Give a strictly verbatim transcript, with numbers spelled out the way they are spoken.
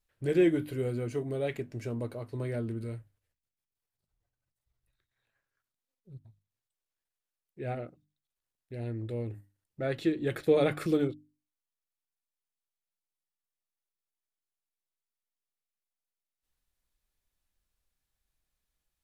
Nereye götürüyor acaba? Çok merak ettim şu an. Bak aklıma geldi bir daha. Ya yani doğru. Belki yakıt olarak kullanıyoruz.